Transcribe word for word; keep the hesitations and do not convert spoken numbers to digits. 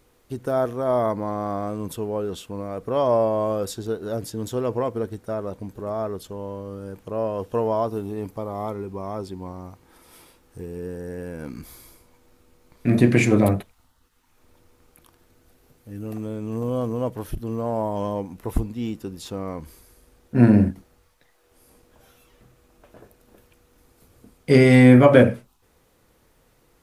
Chitarra, ma non so voglia di suonare, però se- se- anzi non so la proprio la chitarra da comprare, so, eh, però ho provato a imparare le basi, ma ehm, Non ti è piaciuto tanto? e non, non ho, non ho approf- non ho approfondito, diciamo. Mm. E vabbè,